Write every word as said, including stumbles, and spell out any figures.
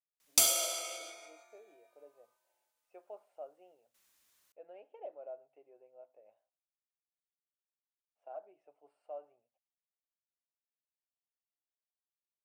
Isso eu ia, por exemplo. Se eu fosse sozinho, eu não ia querer morar no interior da Inglaterra. Sabe? Se eu fosse sozinho.